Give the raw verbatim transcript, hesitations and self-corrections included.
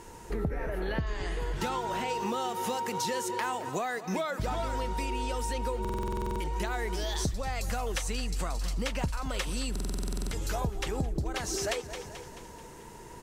Don't hate motherfucker, just outwork me. Y'all doing videos and go dirty. Swag on zero, nigga, I'm a hero. Go do what I say.